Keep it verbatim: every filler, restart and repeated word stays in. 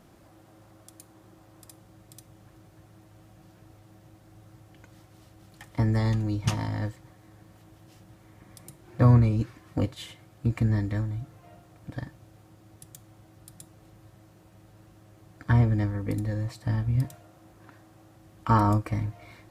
And then we have donate, which you can then donate that. I haven't ever been to this tab yet. Ah, okay.